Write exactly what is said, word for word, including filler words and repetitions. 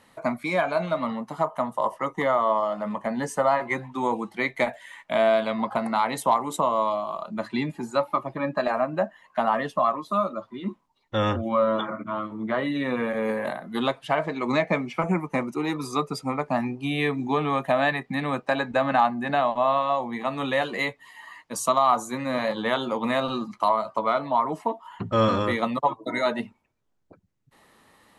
كان في اعلان لما المنتخب كان في افريقيا، لما كان لسه بقى جده وابو تريكه، آه لما كان عريس وعروسه داخلين في الزفه. فاكر انت الاعلان ده؟ كان عريس وعروسه داخلين اه. و- وجاي، آه، بيقول لك مش عارف الاغنيه، كان مش فاكر كانت بتقول ايه بالظبط، بس كان بيقول لك هنجيب جول وكمان اتنين والتالت ده من عندنا، اه وبيغنوا اللي هي الايه، الصلاة على الزين، اللي هي الاغنيه الطبيعيه المعروفه، اه اه. بيغنوها بالطريقه دي.